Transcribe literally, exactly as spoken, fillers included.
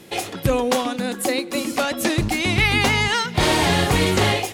Don't wanna take things but to give.